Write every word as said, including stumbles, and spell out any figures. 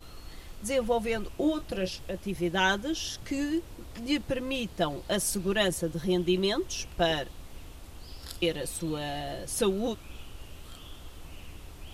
desenvolvendo outras atividades que lhe permitam a segurança de rendimentos para ter a sua saúde